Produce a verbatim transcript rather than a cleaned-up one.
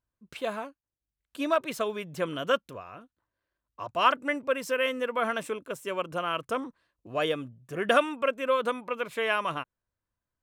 भ्यः किमपि सौविध्यं न दत्त्वा अपार्टमेण्ट्परिसरे निर्वहणशुल्कस्य वर्धनार्थं वयं दृढं प्रतिरोधं प्रदर्शयामः।